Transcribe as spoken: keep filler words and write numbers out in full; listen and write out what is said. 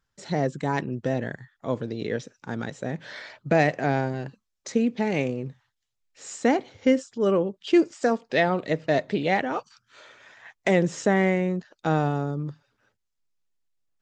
has gotten better over the years, I might say. But uh, T-Pain set his little cute self down at that piano and sang um,